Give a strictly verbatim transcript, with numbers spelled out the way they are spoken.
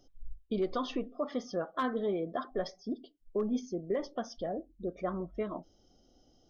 Il est ensuite professeur agrégé d'art plastique au lycée Blaise Pascal de Clermont-Ferrand.